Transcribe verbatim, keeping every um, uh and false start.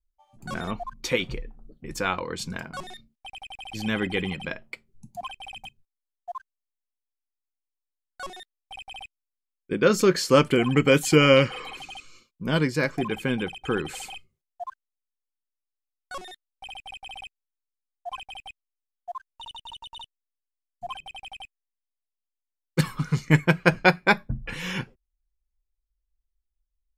Now, take it. It's ours now. He's never getting it back. It does look slept in, but that's, uh, not exactly definitive proof.